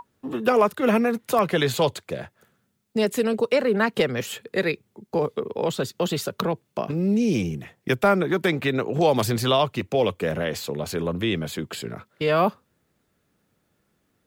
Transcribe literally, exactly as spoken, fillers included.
jalat, kyllähän ne nyt saakeli sotkee. Niin, että siinä on eri näkemys eri osissa kroppaa. Niin. Ja tämän jotenkin huomasin sillä Aki Polkee reissulla silloin viime syksynä. Joo.